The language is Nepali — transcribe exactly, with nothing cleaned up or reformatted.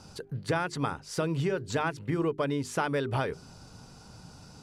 जाँचमा सङ्घीय जाँच ब्युरो पनि सामेल भयो।